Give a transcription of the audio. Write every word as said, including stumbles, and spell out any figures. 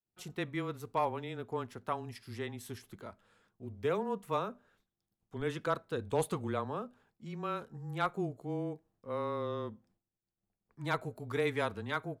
че те биват запалвани на клон черта унищожени също така. Отделно от това, понеже картата е доста голяма, има няколко, а, няколко грейвярда, няколко